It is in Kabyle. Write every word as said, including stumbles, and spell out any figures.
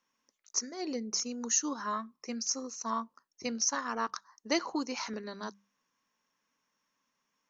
Ttmalen-d timucuha, timseḍṣa, timseɛraq d akud i ḥemmlen aṭas.